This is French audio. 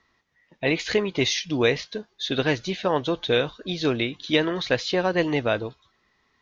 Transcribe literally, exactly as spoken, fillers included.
À l'extrémité sud-ouest se dressent différentes hauteurs isolées qui annoncent la Sierra del Nevado.